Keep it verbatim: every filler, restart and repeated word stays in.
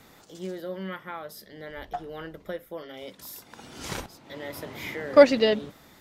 he was over my house, and then I, he wanted to play Fortnite, and I said sure. Of course he did. He,